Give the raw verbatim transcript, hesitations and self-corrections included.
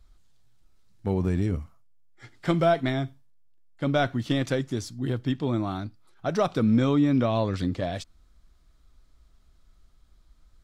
What will they do? Come back, man. Come back. We can't take this. We have people in line. I dropped a million dollars in cash.